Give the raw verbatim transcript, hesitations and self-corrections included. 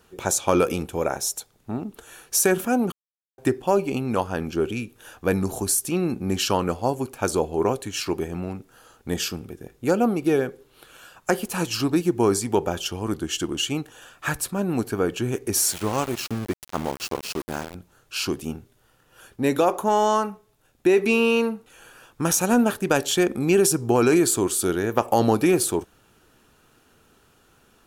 پس حالا اینطور است. صرفاً دپای این ناهنجاری و نخستین نشانه ها و تظاهراتش رو به همون نشون بده. یالا میگه اگه تجربه بازی با بچه ها رو داشته باشین حتما متوجه اصرارشون به تماشا شدن شدین. نگاه کن، ببین. مثلا وقتی بچه میرسه بالای سرسره و آماده سر